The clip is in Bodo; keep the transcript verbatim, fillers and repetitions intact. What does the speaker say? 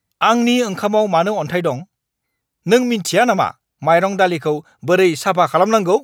आंनि ओंखामआव मानो अन्थाय दं? नों मिन्थिया नामा माइरं-दालिखौ बोरै साफा खालामनांगौ?